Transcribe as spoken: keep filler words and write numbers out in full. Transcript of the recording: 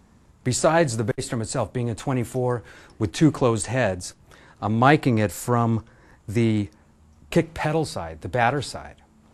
Besides the bass drum itself being a twenty-four with two closed heads, I'm miking it from the kick pedal side, the batter side.